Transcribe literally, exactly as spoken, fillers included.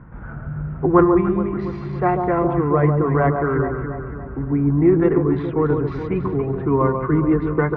When we sat down to write the record, we knew that it was sort of a sequel to our previous record.